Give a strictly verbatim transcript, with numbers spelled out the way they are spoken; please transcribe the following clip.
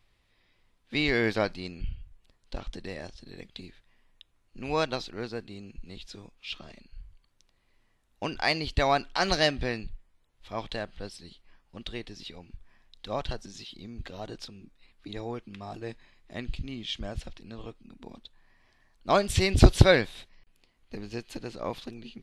Wie Ösardin, dachte der erste Detektiv. Nur, dass Ösardin nicht so schreien. Und eigentlich dauernd anrempeln, fauchte er plötzlich und drehte sich um. Dort hatte sich ihm gerade zum wiederholten Male ein Knie schmerzhaft in den Rücken gebohrt. Neunzehn zu zwölf! Der Besitzer des aufdringlichen